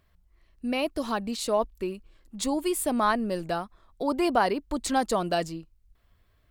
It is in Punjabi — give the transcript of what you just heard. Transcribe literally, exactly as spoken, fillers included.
ਮੈਂ ਤੁਹਾਡੀ ਸ਼ੌਪ 'ਤੇ ਜੋ ਵੀ ਸਮਾਨ ਮਿਲਦਾ ਉਹਦੇ ਬਾਰੇ ਪੁੱਛਣਾ ਚਾਹੁੰਦਾ ਜੀ।